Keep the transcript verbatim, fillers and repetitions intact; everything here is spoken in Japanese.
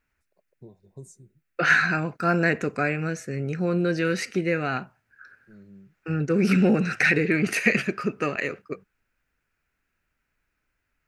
ありますね。あわかんないとこありますね。日本の常識では、うん。うん、度肝を抜かれるみたいなことはよく。